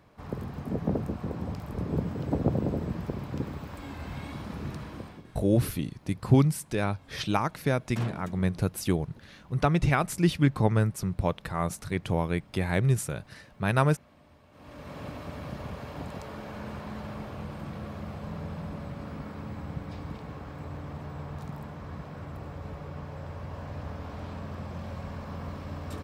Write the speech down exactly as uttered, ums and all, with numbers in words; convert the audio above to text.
Profi, die Kunst der schlagfertigen Argumentation. Und damit herzlich willkommen zum Podcast Rhetorik Geheimnisse. Mein Name ist